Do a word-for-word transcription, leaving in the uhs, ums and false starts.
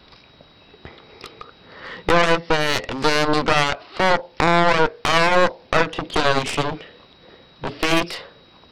You know what I then we got full oral articulation, the feet,